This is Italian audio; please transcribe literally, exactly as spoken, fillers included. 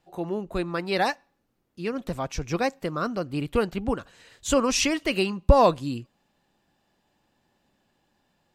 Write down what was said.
comunque in maniera... Io non te faccio giocare e te mando addirittura in tribuna. Sono scelte che in pochi